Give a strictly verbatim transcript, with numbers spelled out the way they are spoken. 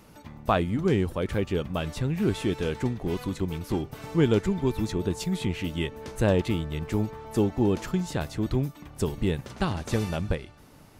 百余位怀揣着满腔热血的中国足球名宿，为了中国足球的青训事业，在这一年中走过春夏秋冬，走遍大江南北。